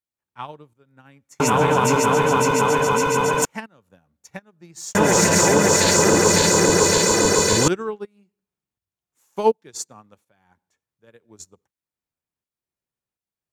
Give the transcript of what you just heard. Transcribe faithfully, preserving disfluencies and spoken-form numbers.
Out of the nineteen, ten of them, ten of these stories literally focused on the fact that it was the